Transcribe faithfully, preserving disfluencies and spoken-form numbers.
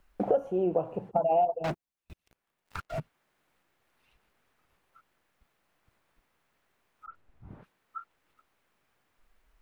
Così qualche parere.